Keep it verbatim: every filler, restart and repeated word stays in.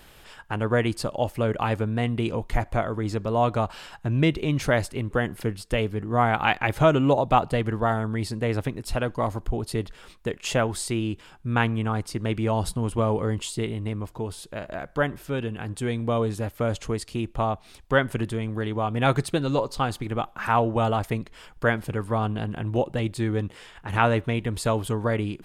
and are ready to offload either Mendy or Kepa Arrizabalaga amid interest in Brentford's David Raya. I, I've heard a lot about David Raya in recent days. I think the Telegraph reported that Chelsea, Man United, maybe Arsenal as well, are interested in him, of course, uh, at Brentford and, and doing well as their first choice keeper. Brentford are doing really well. I mean, I could spend a lot of time speaking about how well I think Brentford have run and, and what they do and, and how they've made themselves already